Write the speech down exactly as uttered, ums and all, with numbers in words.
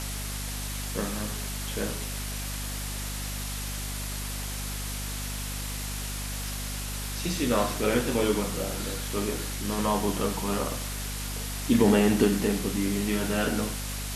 Aham, certo. Sì, sì, no, sicuramente voglio guardarlo, solo che non ho avuto ancora il momento, il tempo di, di vederlo.